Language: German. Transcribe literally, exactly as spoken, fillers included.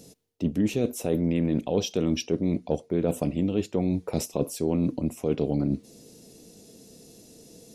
Die Bücher zeigen neben den Ausstellungsstücken auch Bilder von Hinrichtungen, Kastrationen und Folterungen.